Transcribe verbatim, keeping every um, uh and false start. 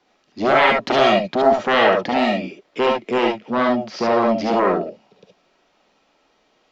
zero three two four three eight eight one seven zero.